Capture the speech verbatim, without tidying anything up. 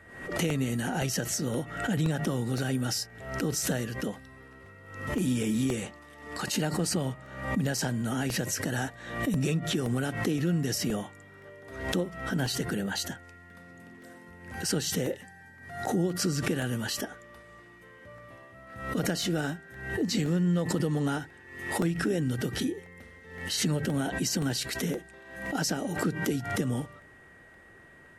丁寧な挨拶をありがとうございますと伝えると、いえいえ、こちらこそ皆さんの挨拶から元気をもらっているんですよと話してくれました。そしてこう続けられました。私は自分の子供が保育園の時、仕事が忙しくて朝送って行っても